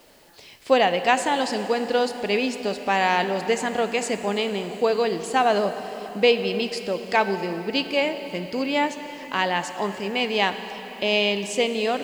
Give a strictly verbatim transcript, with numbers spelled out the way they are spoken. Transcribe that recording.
Fuera de casa, los encuentros previstos para los de San Roque se ponen en juego el sábado. Baby mixto Cabo de Ubrique, Centurias, a las once y media. El senior